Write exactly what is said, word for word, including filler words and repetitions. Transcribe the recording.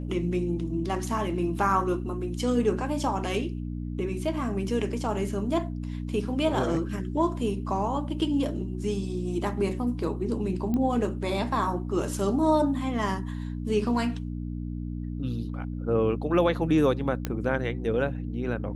để mình làm sao để mình vào được mà mình chơi được các cái trò đấy, để mình xếp hàng mình chơi được cái trò đấy sớm nhất. Thì không biết là Đúng rồi. ở Hàn Quốc thì có cái kinh nghiệm gì đặc biệt không? Kiểu ví dụ mình có mua được vé vào cửa sớm hơn hay là gì không anh? Ừ, à, giờ cũng lâu anh không đi rồi nhưng mà thực ra thì anh nhớ là hình như là nó